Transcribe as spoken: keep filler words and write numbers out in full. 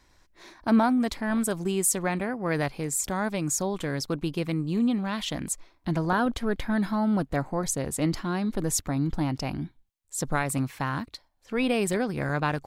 Among the terms of Lee's surrender were that his starving soldiers would be given Union rations and allowed to return home with their horses in time for the spring planting. Surprising fact, three days earlier, about a